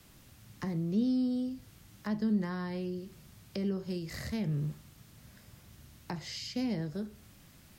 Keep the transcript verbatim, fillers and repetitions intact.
אני אדוני אלוהיכם, אשר